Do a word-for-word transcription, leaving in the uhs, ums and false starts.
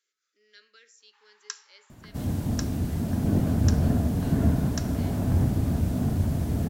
Number sequence is S seven.